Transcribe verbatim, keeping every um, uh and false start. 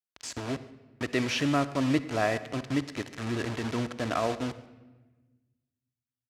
zu, mit dem Schimmer von Mitleid und Mitgefühl in den dunklen Augen.